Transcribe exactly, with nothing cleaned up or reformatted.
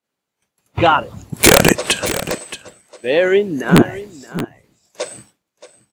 Got it. Got it. Got it. Very nice. Very nice.